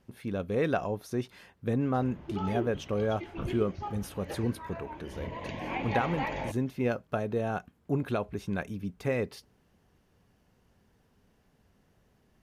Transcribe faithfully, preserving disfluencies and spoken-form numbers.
vieler Wähler auf sich, wenn man die Mehrwertsteuer für Menstruationsprodukte senkt. Und damit sind wir bei der unglaublichen Naivität